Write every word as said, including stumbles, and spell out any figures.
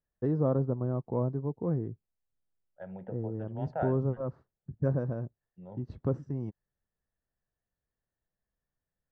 Seis horas da manhã eu acordo e vou correr. É muita força É, a de minha vontade, esposa, né? ela- e Não. tipo assim,